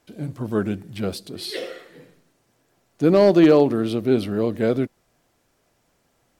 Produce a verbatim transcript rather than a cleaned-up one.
and perverted justice. Then all the elders of Israel gathered